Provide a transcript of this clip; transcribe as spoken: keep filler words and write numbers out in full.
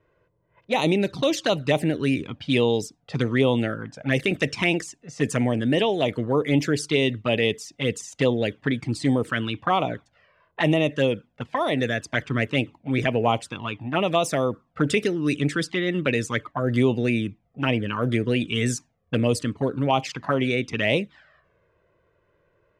Yeah, I mean, the close stuff definitely appeals to the real nerds. And I think the tanks sit somewhere in the middle. Like, we're interested, but it's it's still like pretty consumer-friendly product. And then at the, the far end of that spectrum, I think we have a watch that like none of us are particularly interested in, but is like arguably, not even arguably, is the most important watch to Cartier today.